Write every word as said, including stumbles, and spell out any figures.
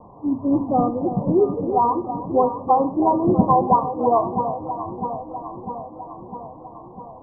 Eventually, each rank was originally for one year.